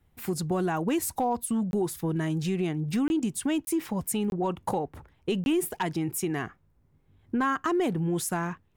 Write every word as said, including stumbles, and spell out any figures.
footballer wey score two goals for nigeria during di twenty fourteen world cup against argentina na ahmed musa